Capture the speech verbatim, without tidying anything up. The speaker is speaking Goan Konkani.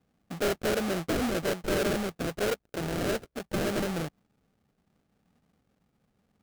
Doctor Mentorno, doctor Mentorno,